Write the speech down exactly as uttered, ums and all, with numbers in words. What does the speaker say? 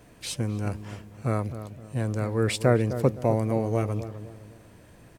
and uh, um, and uh, we're starting football in oh eleven.